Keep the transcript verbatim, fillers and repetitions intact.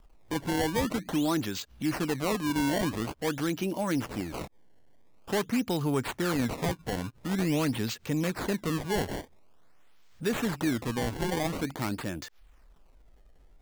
If you're allergic to oranges, you should avoid eating oranges or drinking orange juice. For people who experience heartburn, eating oranges can make symptoms worse. This is due to their high acid content.